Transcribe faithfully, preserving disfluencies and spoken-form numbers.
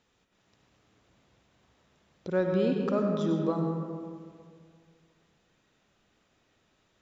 пробей как дзюба